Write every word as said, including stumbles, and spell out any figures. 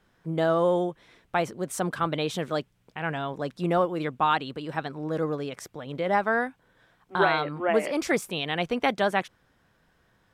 know by with some combination of like, I don't know, like you know it with your body, but you haven't literally explained it ever, right, um, right. was interesting. And I think that does actually